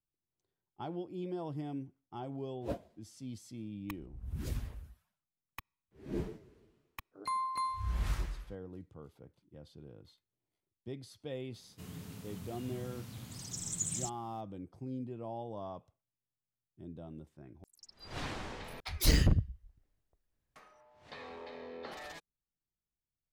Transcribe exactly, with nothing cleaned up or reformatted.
I will email him. I will C C you. It's fairly perfect. Yes, it is. Big space. They've done their job and cleaned it all up and done the thing.